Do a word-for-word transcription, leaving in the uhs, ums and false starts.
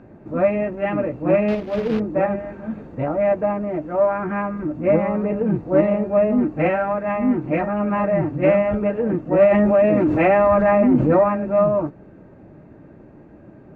với đem được quê quên ta theo e đan cho ham đem biết quên quên theo đây theo mà đây đem biết quên quên theo đây yon go